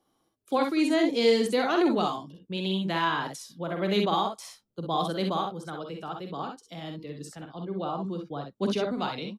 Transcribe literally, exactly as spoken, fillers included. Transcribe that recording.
Fourth reason is they're underwhelmed, meaning that whatever they bought, the balls that they bought was not what they thought they bought, and they're just kind of underwhelmed with what, what you're providing.